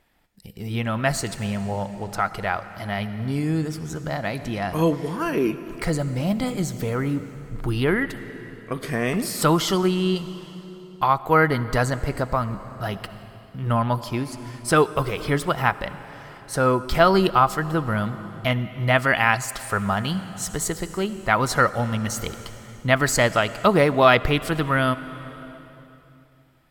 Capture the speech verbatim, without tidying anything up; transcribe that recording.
you know, message me and we'll we'll talk it out. And I knew this was a bad idea. Oh, why? Because Amanda is very weird. Okay. Socially awkward and doesn't pick up on, like, normal cues. So, okay, here's what happened. So Kelly offered the room and never asked for money specifically. That was her only mistake. Never said, like, okay, well, I paid for the room.